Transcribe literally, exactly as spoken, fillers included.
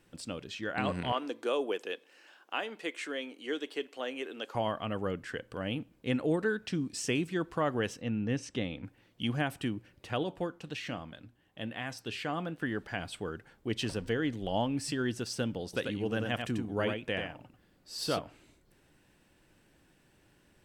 notice. You're out mm-hmm. on the go with it. I'm picturing you're the kid playing it in the car on a road trip, right? In order to save your progress in this game, you have to teleport to the shaman and ask the shaman for your password, which is a very long series of symbols that, that you will then have, have to write down. down. So,